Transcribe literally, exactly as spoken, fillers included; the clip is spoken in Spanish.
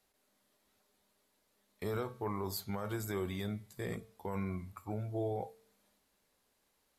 era por los mares de Oriente con rumbo